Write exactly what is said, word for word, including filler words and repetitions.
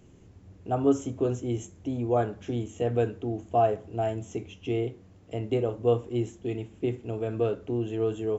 number sequence is T one three seven two five nine six J and date of birth is twenty fifth November two zero zero